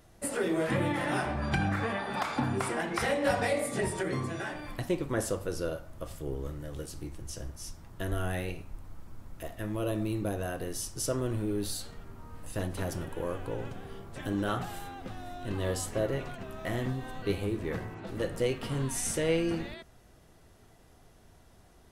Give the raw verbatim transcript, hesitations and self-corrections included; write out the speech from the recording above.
History we're doing tonight. It's agenda-based history tonight. I think of myself as a, a fool in the Elizabethan sense. And I, and what I mean by that is someone who's phantasmagorical enough in their aesthetic and behavior that they can say